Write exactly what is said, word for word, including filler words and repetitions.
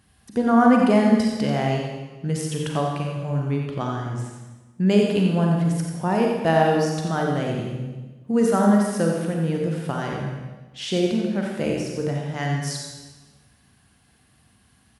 "It's been on again today," Mister Tulkinghorn replies, making one of his quiet bows to my lady, who is on a sofa near the fire, shading her face with a hand.